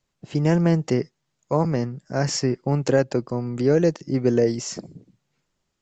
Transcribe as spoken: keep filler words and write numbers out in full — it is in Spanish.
Finalmente, Omen hace un trato con Violet y Blaze.